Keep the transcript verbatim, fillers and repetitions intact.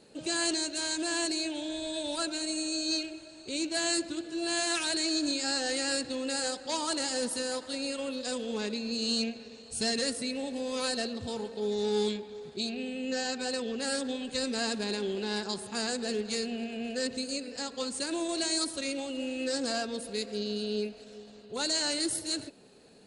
كان ذا مال وبنين إذا تتلى عليه آياتنا قال أساطير الأولين سنسمه على الخرطوم إنا بلوناهم كما بلونا أصحاب الجنة إذ أقسموا ليصرمنها مصبحين ولا يستثنون